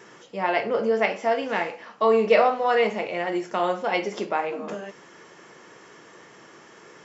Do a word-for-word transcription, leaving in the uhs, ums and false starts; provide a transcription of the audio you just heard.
ya like no he was like selling like oh you get one more then it's like another discount so I just keep buying lor